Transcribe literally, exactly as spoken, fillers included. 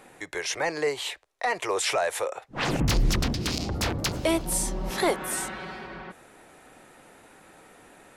Typisch männlich, Endlosschleife. It's Fritz.